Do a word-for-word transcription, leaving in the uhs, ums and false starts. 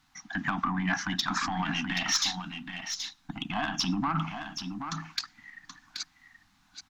and help elite athletes perform at their best. There you go, that's a good one. That's a good one.